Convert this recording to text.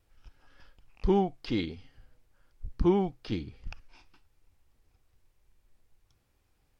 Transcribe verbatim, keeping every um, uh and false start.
Pookie, Pookie.